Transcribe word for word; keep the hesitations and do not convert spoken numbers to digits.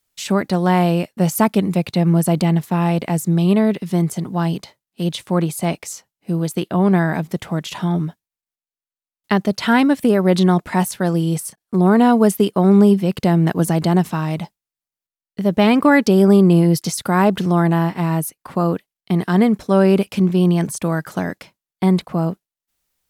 Short delay, the second victim was identified as Maynard Vincent White, age forty-six, who was the owner of the torched home. At the time of the original press release, Lorna was the only victim that was identified. The Bangor Daily News described Lorna as, quote, an unemployed convenience store clerk, end quote.